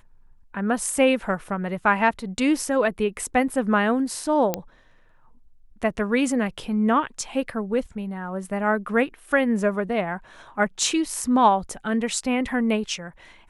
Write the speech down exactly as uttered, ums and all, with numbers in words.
I must save her from it if I have to do so at the expense of my own soul. That the reason I cannot take her with me now is that our great friends over there are too small to understand her nature